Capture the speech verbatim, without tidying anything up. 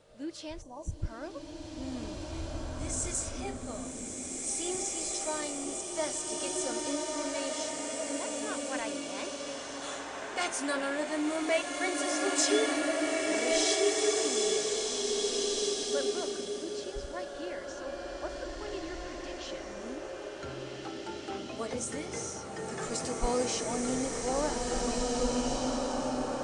Luchan's lost pearl? Hmm. This is Hippo. Seems he's trying his best to get some information. That's not what I meant. That's none other than Mermaid Princess Lucina. What is she doing here? But look, Lucina's right here, so what's the point of your prediction? Hmm? What is this? The crystal ball is showing me Nicora.